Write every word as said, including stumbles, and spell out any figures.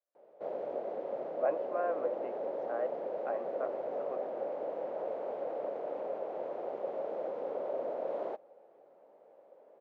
Manchmal möchte ich die Zeit einfach zurückdrehen.